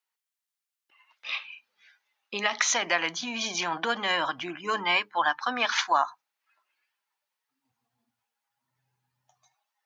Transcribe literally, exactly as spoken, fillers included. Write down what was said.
Il accède à la division d'honneur du Lyonnais pour la première fois.